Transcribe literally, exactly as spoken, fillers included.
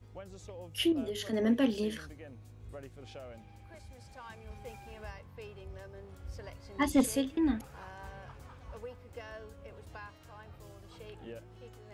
Aucune idée, je connais même pas le livre. Ah, c'est Céline.